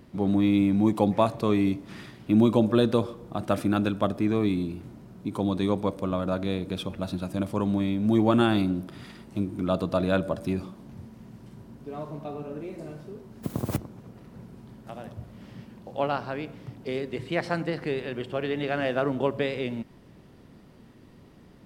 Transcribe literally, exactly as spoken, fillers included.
Muy, muy compacto y, y muy completo hasta el final del partido y, y como te digo, pues, pues la verdad que, que eso, las sensaciones fueron muy, muy buenas en, en la totalidad del partido. Continuamos con Paco Rodríguez, Canal Sur. Ah, vale. Hola, Javi. Eh, decías antes que el vestuario tiene ganas de dar un golpe en...